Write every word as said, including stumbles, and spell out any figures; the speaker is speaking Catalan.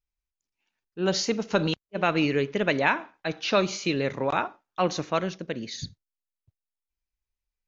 La seva família va viure i treballar a Choisy-le-Roi, als afores de París.